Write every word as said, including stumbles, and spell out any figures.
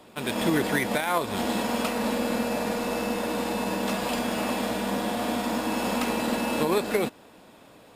to two or three thousand. So let's go